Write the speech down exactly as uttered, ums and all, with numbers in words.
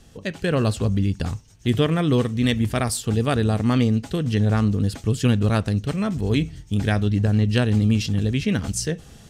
è però la sua abilità. Ritorno all'ordine vi farà sollevare l'armamento generando un'esplosione dorata intorno a voi in grado di danneggiare i nemici nelle vicinanze